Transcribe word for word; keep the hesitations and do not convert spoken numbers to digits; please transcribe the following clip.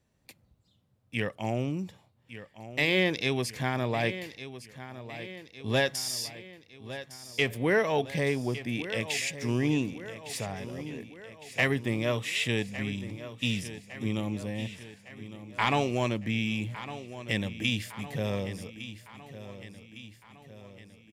you're owned. Your own, and it was kind of like it was kind of like let's like, let's if we're okay with the extreme okay side of it, everything else should be easy. You know what I'm saying? I don't want to be in a beef because